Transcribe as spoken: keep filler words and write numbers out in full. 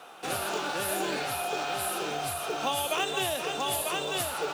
پابنده پابنده